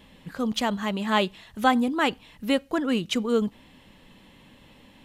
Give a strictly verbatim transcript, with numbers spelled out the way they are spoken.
không trăm hai mươi hai và nhấn mạnh việc Quân ủy Trung ương